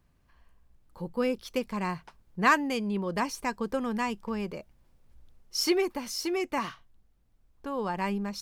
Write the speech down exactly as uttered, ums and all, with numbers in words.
ここへ来てから何年にも出したことのない声で「閉めた閉めた!」と笑いました。